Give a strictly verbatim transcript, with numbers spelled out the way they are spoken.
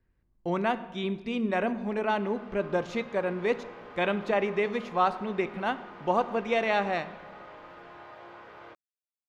ਉਨ੍ਹਾਂ ਕੀਮਤੀ ਨਰਮ ਹੁਨਰਾਂ ਨੂੰ ਪ੍ਰਦਰਸ਼ਿਤ ਕਰਨ ਵਿੱਚ ਕਰਮਚਾਰੀ ਦੇ ਵਿਸ਼ਵਾਸ ਨੂੰ ਦੇਖਣਾ ਬਹੁਤ ਵਧੀਆ ਰਿਹਾ ਹੈ।